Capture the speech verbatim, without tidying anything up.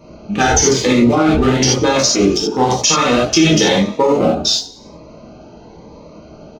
Catches a wide range of landscapes across China, Xinjiang province.